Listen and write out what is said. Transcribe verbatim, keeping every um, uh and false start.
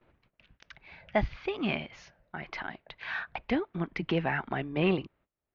The thing is, I typed, I don't want to give out my mailing